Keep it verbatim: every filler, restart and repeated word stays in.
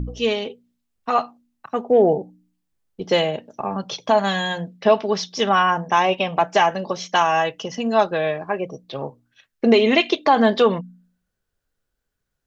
여기에 하, 하고 이제 어, 기타는 배워보고 싶지만 나에겐 맞지 않은 것이다 이렇게 생각을 하게 됐죠. 근데 일렉 기타는 좀